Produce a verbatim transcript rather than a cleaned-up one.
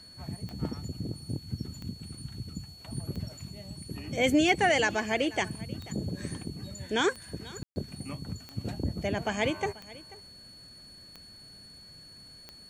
Es nieta de la pajarita, ¿no? ¿No? ¿De la pajarita?